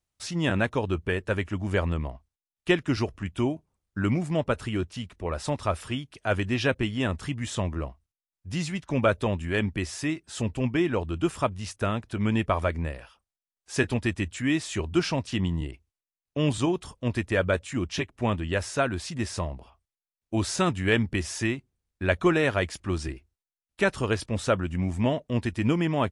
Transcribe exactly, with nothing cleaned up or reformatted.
signé un accord de paix avec le gouvernement. Quelques jours plus tôt, le mouvement patriotique pour la Centrafrique avait déjà payé un tribut sanglant. dix-huit combattants du M P C sont tombés lors de deux frappes distinctes menées par Wagner. Sept ont été tués sur deux chantiers miniers. Onze autres ont été abattus au checkpoint de Yassa le six décembre. Au sein du M P C, la colère a explosé. Quatre responsables du mouvement ont été nommément accusés